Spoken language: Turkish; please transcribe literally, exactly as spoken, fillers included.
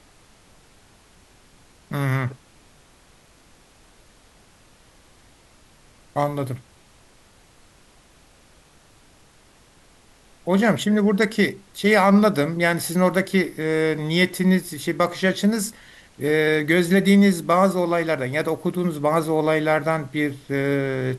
Hı hı, anladım. Hocam şimdi buradaki şeyi anladım. Yani sizin oradaki e, niyetiniz, şey bakış açınız e, gözlediğiniz bazı olaylardan ya da okuduğunuz bazı olaylardan bir